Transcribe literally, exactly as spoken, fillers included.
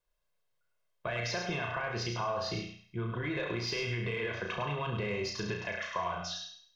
By accepting our privacy policy, you agree that we save your data for twenty-one days to detect frauds.